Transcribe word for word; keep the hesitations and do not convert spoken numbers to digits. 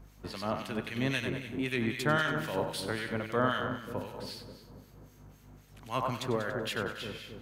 them out to the community. Either you turn, folks, or you're going to burn, folks. Welcome to our church.